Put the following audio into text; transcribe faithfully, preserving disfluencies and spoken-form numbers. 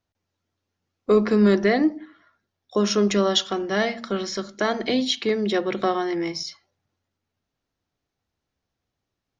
ӨКМден кошумчалашкандай, кырсыктан эч ким жабыркаган эмес.